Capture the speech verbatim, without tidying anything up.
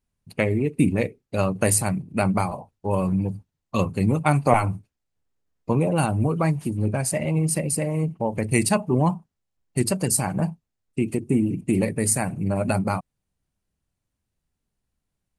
cái tỷ lệ ờ, tài sản đảm bảo của một ở cái mức an toàn, có nghĩa là mỗi banh thì người ta sẽ sẽ sẽ có cái thế chấp đúng không, thế chấp tài sản đó, thì cái tỷ tỷ lệ tài sản ờ, đảm bảo